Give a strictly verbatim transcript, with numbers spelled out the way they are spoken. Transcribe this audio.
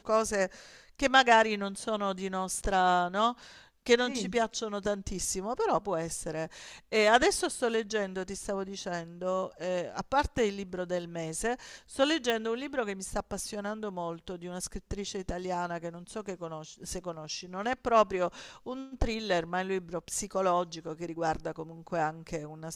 cose che magari non sono di nostra, no? Che non ci Sì. piacciono tantissimo, però può essere. E adesso sto leggendo, ti stavo dicendo, eh, a parte il libro del mese, sto leggendo un libro che mi sta appassionando molto di una scrittrice italiana che non so che conosci- se conosci. Non è proprio un thriller, ma è un libro psicologico che riguarda comunque anche una